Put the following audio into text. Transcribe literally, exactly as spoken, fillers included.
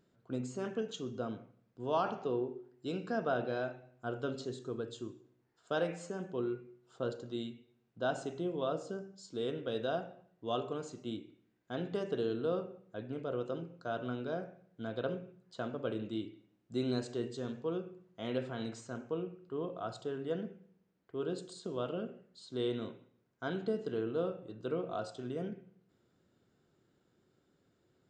కొన్ని ఎగ్జాంపుల్ చూద్దాం, వాటితో ఇంకా బాగా అర్థం చేసుకోవచ్చు. ఫర్ ఎగ్జాంపుల్, ఫస్ట్ది the city was slain by the volcano city. అంటే తెలుగులో అగ్నిపర్వతం కారణంగా నగరం చంపబడింది. The next example and fine example to Australian tourists were slain. అంటే తెలుగులో ఇద్దరు ఆస్ట్రేలియన్